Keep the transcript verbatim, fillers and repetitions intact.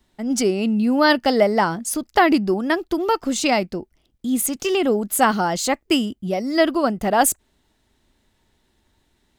ಸಂಜೆ ನ್ಯೂಯಾರ್ಕಲ್ಲೆಲ್ಲ ಸುತ್ತಾಡಿದ್ದು ನಂಗ್ ತುಂಬಾ ಖುಷಿ ಆಯ್ತು. ಈ ಸಿಟಿಲಿರೋ ಉತ್ಸಾಹ, ಶಕ್ತಿ ಎಲ್ಲರ್ಗೂ ಒಂಥರ ಸ್ಫೂರ್ತಿ.